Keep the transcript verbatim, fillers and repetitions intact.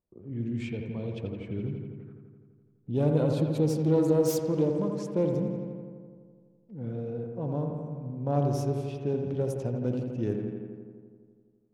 yürüyüş yapmaya çalışıyorum. Yani açıkçası biraz daha spor yapmak isterdim. Eee, ama maalesef işte biraz tembellik diyelim.